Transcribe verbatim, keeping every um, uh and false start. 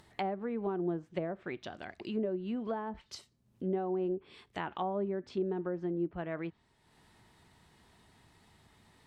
everyone was there for each other. You know, you left knowing that all your team members and you put everything